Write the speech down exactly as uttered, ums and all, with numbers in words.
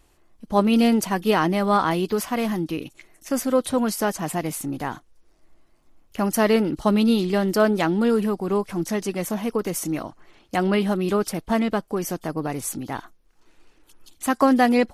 범인은 자기 아내와 아이도 살해한 뒤 스스로 총을 쏴 자살했습니다. 경찰은 범인이 일 년 전 약물 의혹으로 경찰직에서 해고됐으며 약물 혐의로 재판을 받고 있었다고 말했습니다. 사건 당일